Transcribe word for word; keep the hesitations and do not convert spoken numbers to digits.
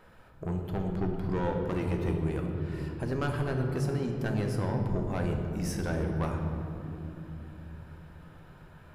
온통 부풀어 버리게 되고요. 하지만 하나님께서는 이 땅에서 보화인 이스라엘과